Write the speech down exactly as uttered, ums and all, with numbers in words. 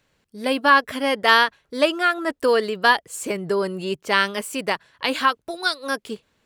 ꯂꯩꯕꯥꯛ ꯈꯔꯗ ꯂꯩꯉꯥꯛꯅ ꯇꯣꯜꯂꯤꯕ ꯁꯦꯟꯗꯣꯟꯒꯤ ꯆꯥꯡ ꯑꯁꯤꯗ ꯑꯩꯍꯥꯛ ꯄꯨꯝꯉꯛ ꯉꯛꯈꯤ ꯫